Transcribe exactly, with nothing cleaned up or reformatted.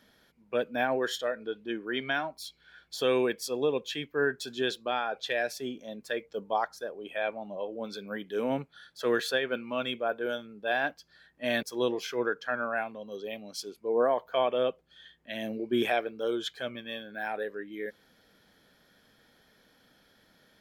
but now we're starting to do remounts. So it's a little cheaper to just buy a chassis and take the box that we have on the old ones and redo them. So we're saving money by doing that, and it's a little shorter turnaround on those ambulances. But we're all caught up, and we'll be having those coming in and out every year.